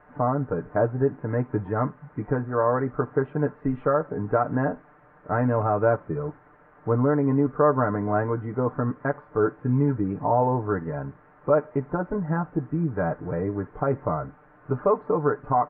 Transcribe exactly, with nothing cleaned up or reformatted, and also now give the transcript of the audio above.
fun, but hesitant to make the jump because you're already proficient at C Sharp and dot net? I know how that feels. When learning a new programming language, you go from expert to newbie all over again. But it doesn't have to be that way with Python. The folks over at Talk